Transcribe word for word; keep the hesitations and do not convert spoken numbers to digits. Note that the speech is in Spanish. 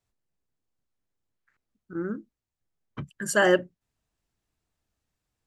¿Mm? O sea,